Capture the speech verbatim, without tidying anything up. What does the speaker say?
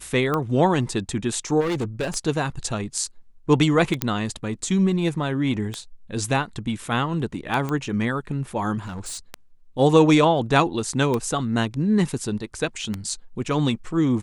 fare warranted to destroy the best of appetites, will be recognized by too many of my readers as that to be found at the average American farmhouse, although we all doubtless know of some magnificent exceptions which only prove